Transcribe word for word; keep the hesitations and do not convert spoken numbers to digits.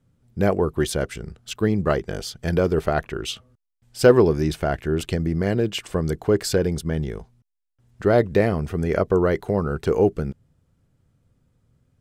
network reception, screen brightness, and other factors. Several of these factors can be managed from the Quick Settings menu. Drag down from the upper right corner to open